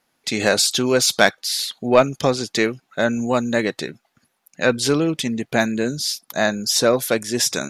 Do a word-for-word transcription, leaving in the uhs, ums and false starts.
Absolute independence has two aspects, one positive and one negative: absolute independence and self-existence.